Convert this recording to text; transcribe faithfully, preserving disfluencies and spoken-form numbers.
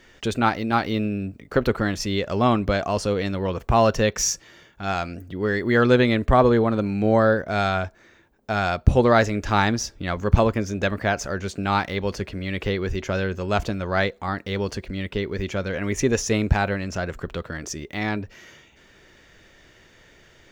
just not in, not in cryptocurrency alone, but also in the world of politics. Um, we're, we are living in probably one of the more uh, uh, polarizing times. You know, Republicans and Democrats are just not able to communicate with each other. The left and the right aren't able to communicate with each other. And we see the same pattern inside of cryptocurrency. And